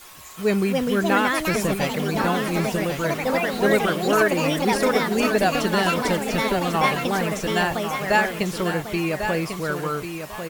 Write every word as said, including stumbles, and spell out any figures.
when we, when we we're not specific and we don't use deliberate, deliberate wording, we sort of leave it up to them to, to fill in all the blanks, and that, that can sort of be a place where we're